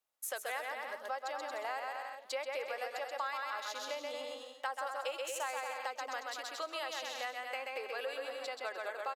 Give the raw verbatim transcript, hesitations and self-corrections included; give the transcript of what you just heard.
सगळ्यात महत्वाचें म्हळ्यार जे टेबलाचे पांय आशिल्ले न्ही ताचो एक सायड ताची मातशी कमी आशिल्ल्यान तें टेबलूय मातशें गडगडपाक